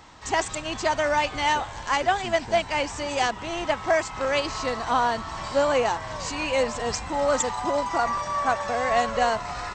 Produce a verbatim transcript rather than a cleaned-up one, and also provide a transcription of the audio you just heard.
Testing each other right now. I don't even think I see a bead of perspiration on Lilia. She is as cool as a cool cup, cupper, and uh,